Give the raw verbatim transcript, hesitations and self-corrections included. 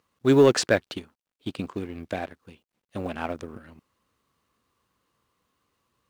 We will expect you, he concluded emphatically, and went out of the room.